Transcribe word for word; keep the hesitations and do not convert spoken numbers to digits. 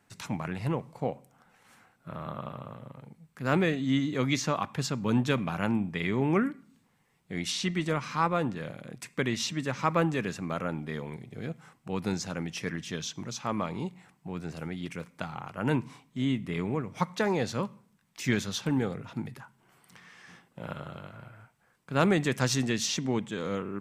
탁 말을 해놓고 어, 그 다음에 이 여기서 앞에서 먼저 말한 내용을 여기 십이 절 하반절, 특별히 십이 절 하반절에서 말하는 내용이고요. 모든 사람이 죄를 지었으므로 사망이 모든 사람에게 이르렀다라는 이 내용을 확장해서 뒤에서 설명을 합니다. 어, 그 다음에 이제 다시 이제 십오 절